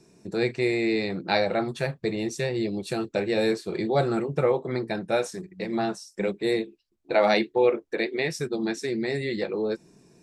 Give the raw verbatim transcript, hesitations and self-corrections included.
Entonces que agarra muchas experiencias y mucha nostalgia de eso. Igual no era un trabajo que me encantase. Es más, creo que trabajé ahí por tres meses, dos meses y medio y ya luego